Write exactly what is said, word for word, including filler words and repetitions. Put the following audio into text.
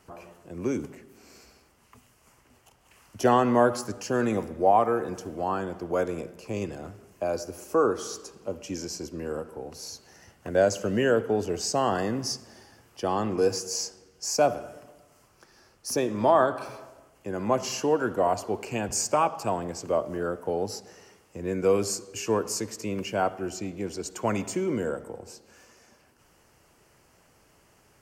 and Luke. John marks the turning of water into wine at the wedding at Cana as the first of Jesus' miracles. And as for miracles or signs, John lists seven. Saint Mark, in a much shorter gospel, can't stop telling us about miracles. And in those short sixteen chapters, he gives us twenty-two miracles.